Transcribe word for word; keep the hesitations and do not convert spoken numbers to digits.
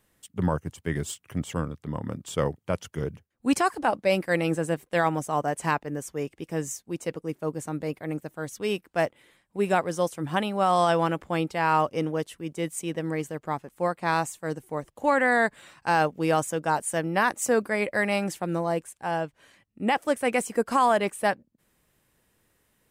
the market's biggest concern at the moment. So that's good. We talk about bank earnings as if they're almost all that's happened this week because we typically focus on bank earnings the first week. But we got results from Honeywell, I want to point out, in which we did see them raise their profit forecast for the fourth quarter. Uh, we also got some not so great earnings from the likes of Netflix, I guess you could call it, except